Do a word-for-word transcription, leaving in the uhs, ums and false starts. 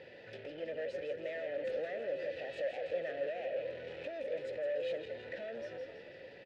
the University of Maryland's Langley professor at N I A. His inspiration comes